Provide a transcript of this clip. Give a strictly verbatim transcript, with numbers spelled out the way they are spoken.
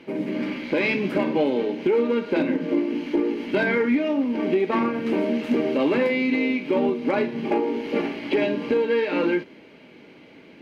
Same couple through the center. There you divine. The lady goes right, gent to the other.